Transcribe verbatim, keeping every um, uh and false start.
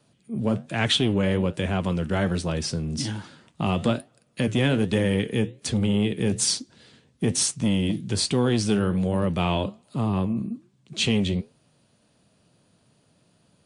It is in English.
what actually weigh what they have on their driver's license. Yeah. Uh, but at the end of the day, it to me, it's it's the the stories that are more about um, changing